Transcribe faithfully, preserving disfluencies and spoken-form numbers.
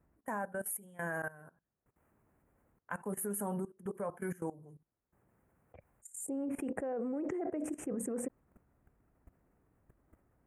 limitado, assim, a, a construção do, do próprio jogo. Sim, fica muito repetitivo. Se você